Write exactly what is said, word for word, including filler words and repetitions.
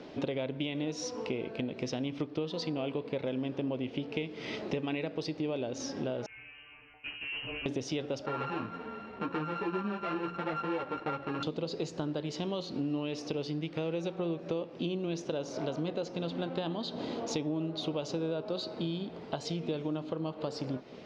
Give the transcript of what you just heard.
Entregar bienes que, que, que sean infructuosos, sino algo que realmente modifique de manera positiva las, las de ciertas poblaciones. Nosotros estandaricemos nuestros indicadores de producto y nuestras las metas que nos planteamos según su base de datos y así de alguna forma facilitar.